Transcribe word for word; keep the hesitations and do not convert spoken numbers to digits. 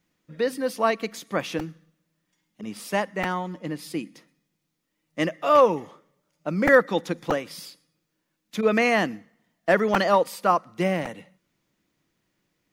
businesslike expression, and he sat down in a seat. And oh, a miracle took place. To a man, everyone else stopped dead.